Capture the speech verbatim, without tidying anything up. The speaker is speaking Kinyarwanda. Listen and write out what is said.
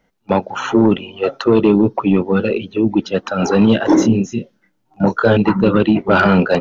Magufuli yatorewe kuyobora igihugu cya Tanzania atsinze umukandida bari bahanganye